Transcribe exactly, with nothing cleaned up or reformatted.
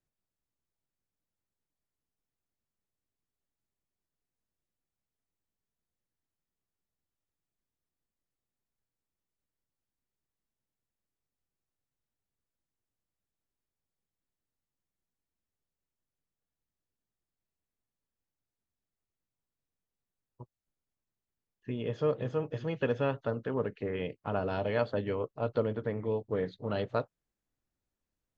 Sí, eso, eso, eso me interesa bastante porque a la larga, o sea, yo actualmente tengo pues un iPad